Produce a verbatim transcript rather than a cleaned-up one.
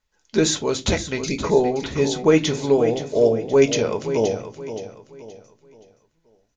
This was technically called his weight of law or wager of law.